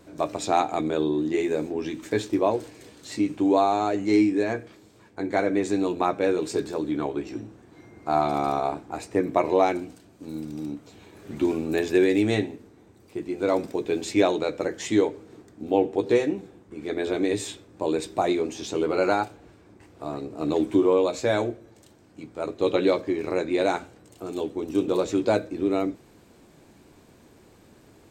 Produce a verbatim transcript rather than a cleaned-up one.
va passar amb el Lleida Music Festival, situar Lleida encara més en el mapa del setze al dinou de juny. Estem parlant d'un esdeveniment que tindrà un potencial d'atracció molt potent i que, a més a més, per l'espai on se celebrarà, en el turó de la Seu, i per tot allò que irradiarà en el conjunt de la ciutat i donarà